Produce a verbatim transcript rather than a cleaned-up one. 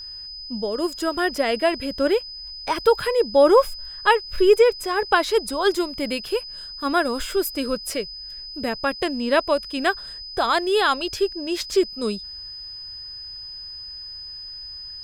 বরফ জমার জায়গার ভেতরে এতখানি বরফ আর ফ্রিজের চারপাশে জল জমতে দেখে আমার অস্বস্তি হচ্ছে। ব্যাপারটা নিরাপদ কিনা তা নিয়ে আমি ঠিক নিশ্চিত নই।